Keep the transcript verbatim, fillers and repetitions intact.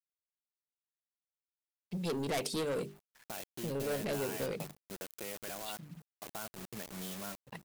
เห็นมีหลายที่เลยหลายที่เลือกได้เยอะเลยเลือกเซฟไปแล้วว่าตั้งที่ไหนมีมาก